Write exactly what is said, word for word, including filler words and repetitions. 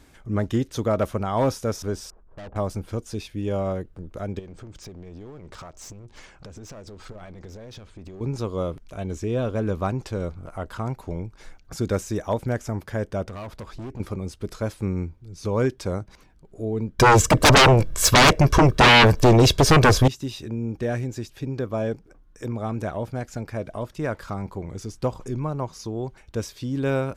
Und man geht sogar davon aus, dass bis zweitausendvierzig wir an den fünfzehn Millionen kratzen. Das ist also für eine Gesellschaft wie die unsere eine sehr relevante Erkrankung, sodass die Aufmerksamkeit darauf doch jeden von uns betreffen sollte. Und es gibt aber einen zweiten Punkt, der, den ich besonders wichtig in der Hinsicht finde, weil im Rahmen der Aufmerksamkeit auf die Erkrankung ist es doch immer noch so, dass viele